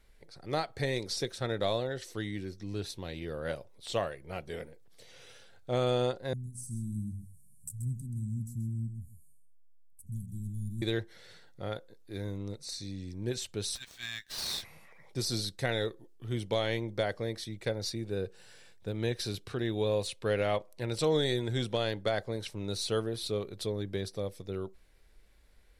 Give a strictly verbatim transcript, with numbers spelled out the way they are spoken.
I'm not paying six hundred dollars for you to list my U R L. Sorry, not doing it. Uh, and let's see. Linking to YouTube. Not doing that either. Uh, and let's see. Niche specifics. This is kind of who's buying backlinks. You kind of see the the mix is pretty well spread out. And it's only in who's buying backlinks from this service. So it's only based off of their